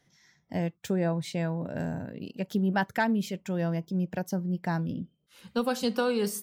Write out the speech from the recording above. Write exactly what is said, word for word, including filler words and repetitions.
czują się, jakimi matkami się czują, jakimi pracownikami. No właśnie to jest